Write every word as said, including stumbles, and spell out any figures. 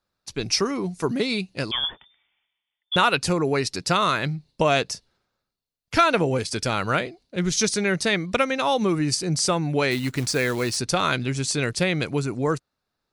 It's been true for me. Not a total waste of time, but kind of a waste of time, right? It was just an entertainment. But I mean, all movies in some way you can say are a waste of time. They're just entertainment. Was it worth